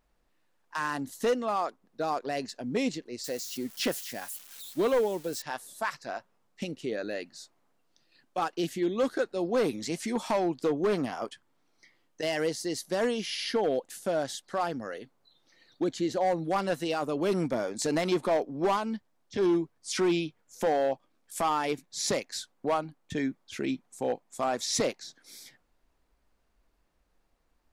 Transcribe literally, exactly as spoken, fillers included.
And Thin Dark Legs immediately says to you, chiff chaff. Willow-Wilburys have fatter, pinkier legs. But if you look at the wings, if you hold the wing out, there is this very short first primary, which is on one of the other wing bones. And then you've got one, two, three, four, five, six. One, two, three, four, five, six.